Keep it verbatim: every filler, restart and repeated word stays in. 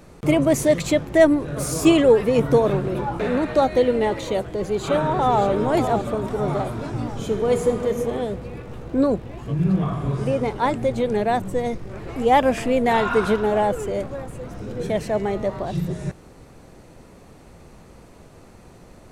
Trebuie să acceptăm stilul viitorului. Nu toată lumea acceptă. Zice, a, noi am fost grozavi și voi sunteți... Nu. Vine altă generație, iarăși vine altă generație și așa mai departe.